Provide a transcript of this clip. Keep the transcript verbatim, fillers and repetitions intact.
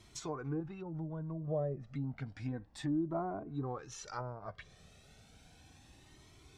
sort of movie, although I know why it's being compared to that. You know, it's uh, a